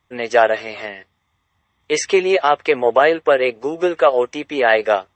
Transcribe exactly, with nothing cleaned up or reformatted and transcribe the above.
करने जा रहे हैं। इसके लिए आपके मोबाइल पर एक गूगल का ओ टी पी आएगा।